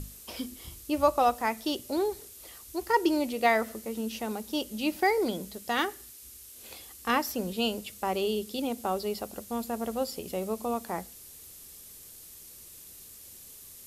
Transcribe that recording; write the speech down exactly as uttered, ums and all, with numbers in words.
E vou colocar aqui um, um cabinho de garfo, que a gente chama aqui de fermento, tá? Assim, gente, parei aqui, né? Pausei só pra mostrar pra vocês. Aí, eu vou colocar